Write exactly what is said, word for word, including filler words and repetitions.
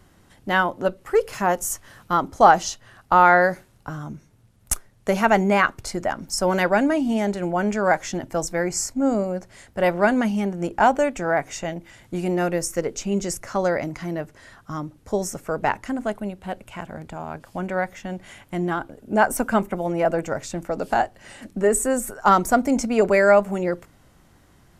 Now the pre-cuts um, plush are, um, they have a nap to them. So when I run my hand in one direction, it feels very smooth, but I've run my hand in the other direction, you can notice that it changes color and kind of um, pulls the fur back, kind of like when you pet a cat or a dog, one direction and not, not so comfortable in the other direction for the pet. This is um, something to be aware of when you're